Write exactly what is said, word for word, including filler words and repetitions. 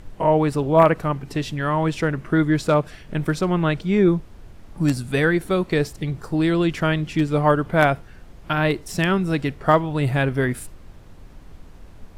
always a lot of competition. You're always trying to prove yourself. And for someone like you, who is very focused and clearly trying to choose the harder path, I, it sounds like it probably had a very